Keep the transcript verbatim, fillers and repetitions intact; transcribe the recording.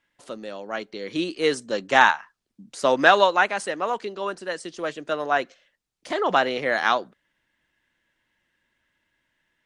alpha male right there. He is the guy. So Melo, like I said, Melo can go into that situation feeling like, can't nobody in here out